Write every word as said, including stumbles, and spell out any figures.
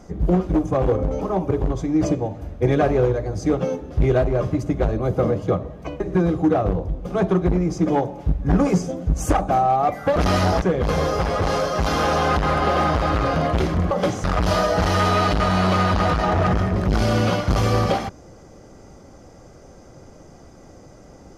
Un triunfador, un hombre conocidísimo en el área de la canción y el área artística de nuestra región. Presidente del jurado, nuestro queridísimo Luis Zata Ponce.